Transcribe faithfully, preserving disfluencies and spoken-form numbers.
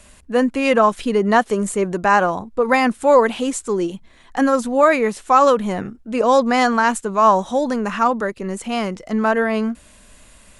Then Theodulf heeded nothing save the battle, but ran forward hastily, and those warriors followed him, the old man last of all, holding the hauberk in his hand and muttering,